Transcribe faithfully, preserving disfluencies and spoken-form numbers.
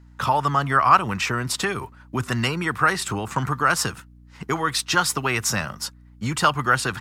Call them on your auto insurance too with the Name Your Price tool from Progressive. It works just the way it sounds. You tell Progressive